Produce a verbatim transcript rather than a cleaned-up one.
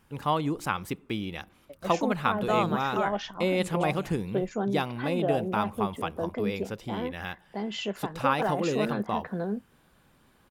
เขาอายุสามสิบปีเนี่ยเขาก็มาถามตัวเองว่าเอ๊ะทำไมเขาถึงยังไม่เดินตามความฝันของตัวเองสักทีนะฮะสุดท้ายเขาก็เลยได้คำตอบ